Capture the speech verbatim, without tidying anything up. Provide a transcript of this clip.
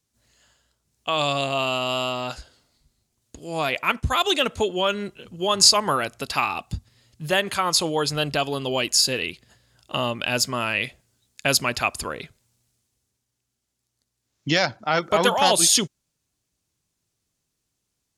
Uh, boy, I'm probably going to put one one Summer at the top, then Console Wars, and then Devil in the White City um, as my as my top three. Yeah, I, but I they're all probably... super.